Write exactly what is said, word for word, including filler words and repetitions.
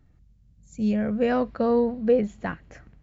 Sir, we'll go with that.